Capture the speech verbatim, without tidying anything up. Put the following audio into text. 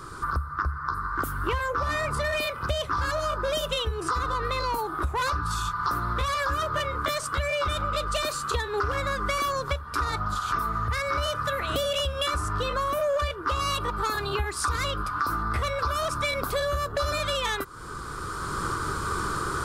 Your words are empty, hollow bleatings of a middle crutch. They're open festering indigestion with a velvet touch. A neither-eating Eskimo would gag upon your sight, convulsed into oblivion.